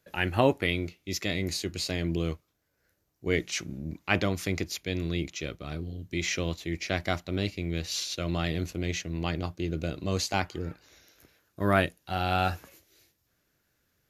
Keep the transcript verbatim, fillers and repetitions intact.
I'm hoping he's getting Super Saiyan Blue, which I don't think it's been leaked yet, but I will be sure to check after making this, so my information might not be the most accurate. Alright, uh...